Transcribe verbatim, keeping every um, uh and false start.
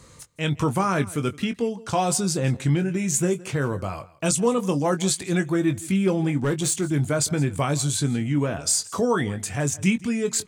and provide for the people, causes, and communities they care about. As one of the largest integrated fee-only registered investment advisors in the U S, Corient has deeply experienced